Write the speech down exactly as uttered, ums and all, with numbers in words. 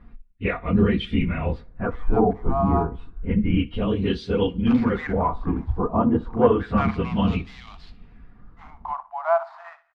Yeah, underage females have settled for years. Indeed, Kelly has settled numerous lawsuits for undisclosed sums of money.